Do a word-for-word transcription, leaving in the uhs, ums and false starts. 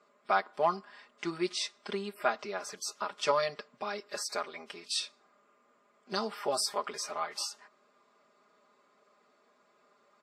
backbone to which three fatty acids are joined by ester linkage. Now phosphoglycerides.